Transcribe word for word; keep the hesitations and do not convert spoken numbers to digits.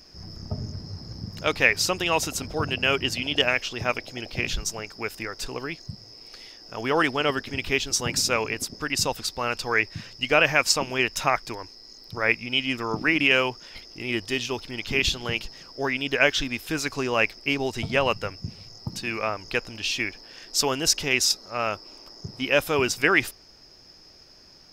Okay, something else that's important to note is you need to actually have a communications link with the artillery. Uh, we already went over communications links, so it's pretty self-explanatory. You got to have some way to talk to them, right? You need either a radio, you need a digital communication link, or you need to actually be physically like able to yell at them to um, get them to shoot. So in this case, uh, the F O is very